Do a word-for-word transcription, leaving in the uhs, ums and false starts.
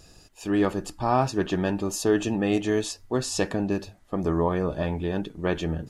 Three of its past regimental sergeant majors were seconded from the Royal Anglian Regiment.